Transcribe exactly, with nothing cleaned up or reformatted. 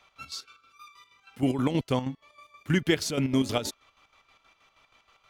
Pour longtemps, plus personne n'osera